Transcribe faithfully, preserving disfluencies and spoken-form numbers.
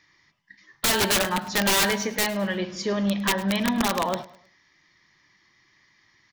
A livello nazionale si tengono elezioni almeno una volta.